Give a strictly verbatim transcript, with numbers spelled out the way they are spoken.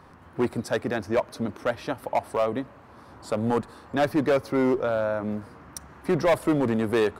We can take it down to the optimum pressure for off-roading. So mud, now if you go through, um, if you drive through mud in your vehicle,